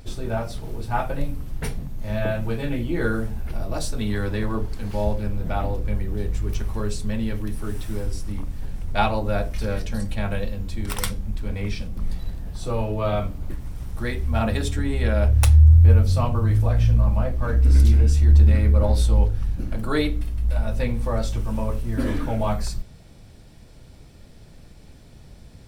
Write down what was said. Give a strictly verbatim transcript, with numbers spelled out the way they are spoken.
Obviously, that's what was happening. And within a year, uh, less than a year, they were involved in the Battle of Vimy Ridge, which, of course, many have referred to as the battle that uh, turned Canada into, into a nation. So, um, great amount of history, a uh, bit of somber reflection on my part to see this here today, but also a great uh, thing for us to promote here in Comox.